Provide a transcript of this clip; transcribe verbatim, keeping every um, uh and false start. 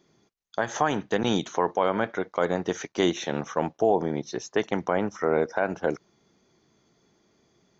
I find the need for biometric identification from paw images taken by infrared handheld